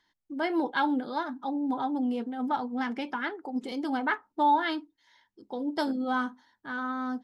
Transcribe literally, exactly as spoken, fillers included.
với một ông nữa, ông một ông đồng nghiệp nữa, vợ cũng làm kế toán, cũng chuyển từ ngoài Bắc vô anh, cũng từ à,